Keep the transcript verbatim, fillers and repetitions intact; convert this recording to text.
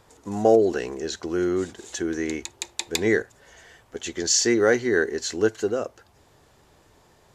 molding is glued to the veneer. But you can see right here, it's lifted up.